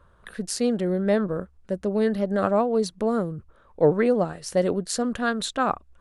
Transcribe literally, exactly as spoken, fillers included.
could seem to remember that the wind had not always blown, or realize that it would sometime stop,